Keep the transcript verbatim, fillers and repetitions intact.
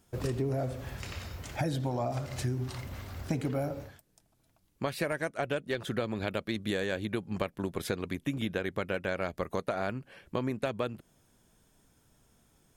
They do have Hezbollah to think about. Masyarakat adat yang sudah menghadapi biaya hidup empat puluh persen lebih tinggi daripada daerah perkotaan meminta bantuan